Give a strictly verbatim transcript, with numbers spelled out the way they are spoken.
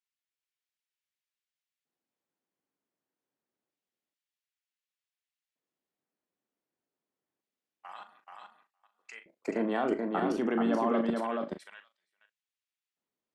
Qué genial, qué genial. A mí siempre me ha llamado la atención.